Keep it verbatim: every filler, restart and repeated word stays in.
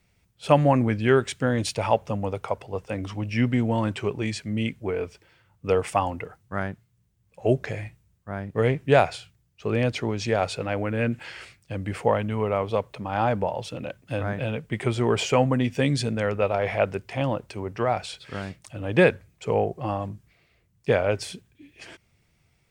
someone with your experience to help them with a couple of things, would you be willing to at least meet with their founder? Right. Okay. Right. Right? Yes. So the answer was yes. And I went in, and before I knew it, I was up to my eyeballs in it. And, right. and it, because there were so many things in there that I had the talent to address. That's right. And I did. So, um, yeah, it's